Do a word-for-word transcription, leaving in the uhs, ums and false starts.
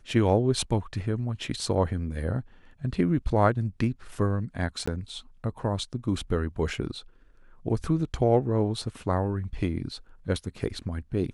She always spoke to him when she saw him there, and he replied in deep, firm accents across the gooseberry bushes, or through the tall rows of flowering peas, as the case might be.